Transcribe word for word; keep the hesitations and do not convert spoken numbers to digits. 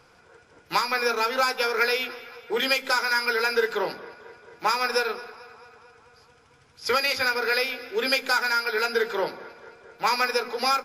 மாமனிதர் ரவிராஜ் அவர்களை உரிமைக்காக நாங்கள் இழந்திருக்கிறோம். மாமனிதர் சிவனேசன் அவர்களை உரிமைக்காக நாங்கள் இழந்திருக்கிறோம். மாமனிதர் குமார்